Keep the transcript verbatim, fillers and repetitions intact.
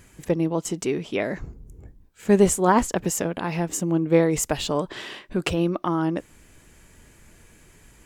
we've been able to do here. For this last episode, I have someone very special who came on